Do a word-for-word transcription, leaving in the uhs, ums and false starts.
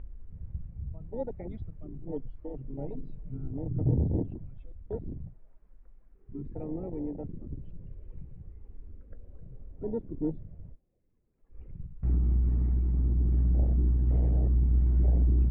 Погода, конечно, подводит, что же говорить, но как вы слышите, насчет плюс, но все равно его недостаточно. Плюс плюс.